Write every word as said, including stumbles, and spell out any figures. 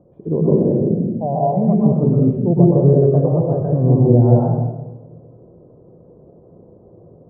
A hivatalos is szóba kerültek a technológiák,